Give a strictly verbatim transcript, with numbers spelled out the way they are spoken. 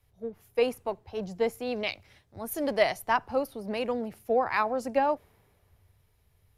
whole Facebook page this evening. Listen to this. That post was made only four hours ago.